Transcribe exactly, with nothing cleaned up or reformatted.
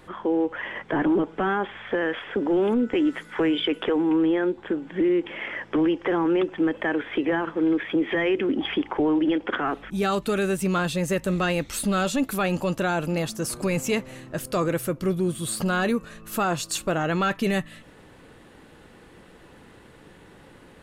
Vou dar uma passa segunda e depois aquele momento de, de literalmente matar o cigarro no cinzeiro e ficou ali enterrado. E a autora das imagens é também a personagem que vai encontrar nesta sequência. A fotógrafa produz o cenário, faz disparar a máquina